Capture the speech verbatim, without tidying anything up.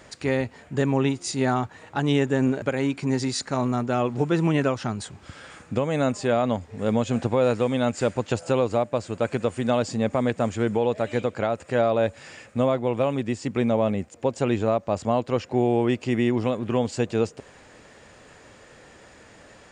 demolícia, ani jeden break nezískal Nadal, vôbec mu nedal šancu. Dominancia, áno, môžem to povedať, dominancia počas celého zápasu. Takéto finále si nepamätám, že by bolo takéto krátke, ale Novák bol veľmi disciplinovaný po celý zápas. Mal trošku výkyvy už v druhom sete.